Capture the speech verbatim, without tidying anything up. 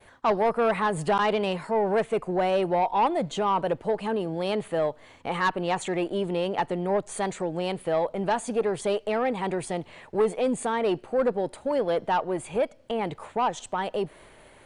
A worker has died in a horrific way while on the job at a Polk County landfill. It happened yesterday evening at the North Central landfill. Investigators say Aaron Henderson was inside a portable toilet that was hit and crushed by a